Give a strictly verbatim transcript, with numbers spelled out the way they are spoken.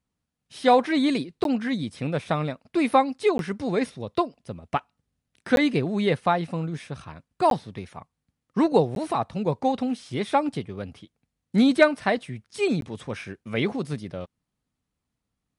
晓之以理，动之以情的商量，对方就是不为所动，怎么办？可以给物业发一封律师函，告诉对方，如果无法通过沟通协商解决问题，你将采取进一步措施维护自己的